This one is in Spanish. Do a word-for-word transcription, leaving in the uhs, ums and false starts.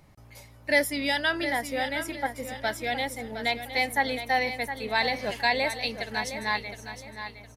Recibió nominaciones y participaciones en una extensa lista de festivales locales e internacionales.